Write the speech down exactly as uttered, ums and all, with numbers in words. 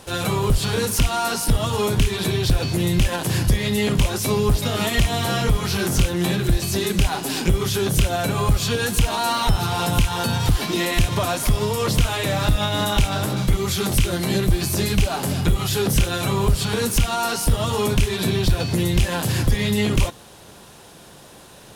Рушится, снова бежишь от меня. Ты непослушная, рушится мир без тебя. Рушится, рушится, непослушная. Рушится мир без тебя. Рушится, рушится, снова бежишь от меня. Ты непослушная.